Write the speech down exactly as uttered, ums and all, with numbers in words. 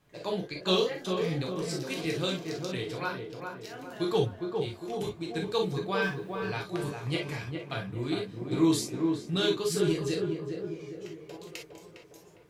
lại có một cái cớ cho cái hành động quân sự quyết liệt hơn để chống lại. Cuối cùng, cuối cùng thì khu vực bị tấn công vừa qua là khu vực nhạy cảm ở núi Druze, nơi có sự hiện diện